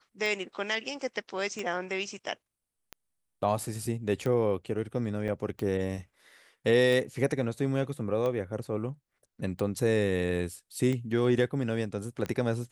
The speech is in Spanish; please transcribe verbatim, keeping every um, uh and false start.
de venir con alguien que te puedo decir a dónde visitar. No, sí, sí, sí. De hecho, quiero ir con mi novia porque eh, fíjate que no estoy muy acostumbrado a viajar solo. Entonces, sí, yo iría con mi novia. Entonces, platícame esos